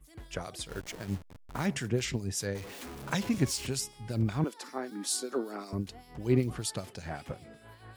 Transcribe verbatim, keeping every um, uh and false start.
job search. And I traditionally say, I think it's just the amount of time you sit around waiting for stuff to happen.